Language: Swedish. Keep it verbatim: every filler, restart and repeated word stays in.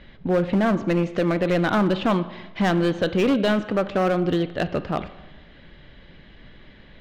vår finansminister Magdalena Andersson hänvisar till. Den ska vara klar om drygt ett och ett halvt